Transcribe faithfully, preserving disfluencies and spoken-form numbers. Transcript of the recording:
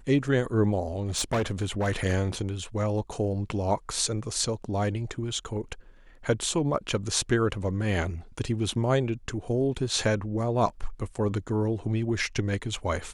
Adrien Urmand, in spite of his white hands and his well-combed locks and the silk lining to his coat, had so much of the spirit of a man that he was minded to hold his head well up before the girl whom he wished to make his wife.